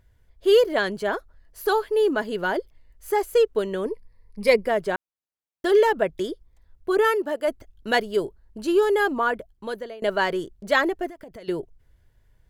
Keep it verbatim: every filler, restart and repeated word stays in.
Here Ranjha, Sohni Mahiwal, Sassi Punnun, Jagga Jat, Dulla Bhatti, Pooran Bhagat మరియు జియోనా mod మొదలైన వారి జానపద కథలు.